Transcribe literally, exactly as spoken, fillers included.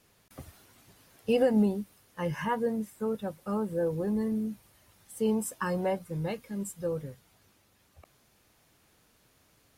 Even me, I haven't thought of other women since I met the Meccans' daughter.